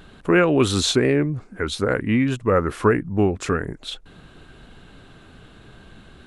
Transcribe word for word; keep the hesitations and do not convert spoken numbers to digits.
trail was the same as that used by the freight bull trains.